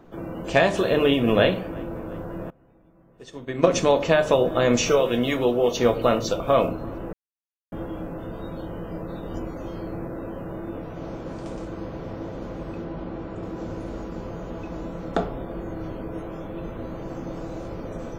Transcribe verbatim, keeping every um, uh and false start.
Carefully and evenly. This will be much more careful, I am sure, than you will water your plants at home.